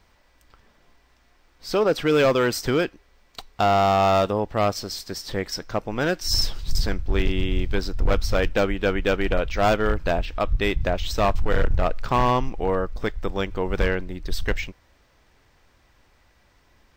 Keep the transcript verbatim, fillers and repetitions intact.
So that's really all there is to it. Uh, the whole process just takes a couple minutes. Simply visit the website w w w dot driver dash update dash software dot com or click the link over there in the description.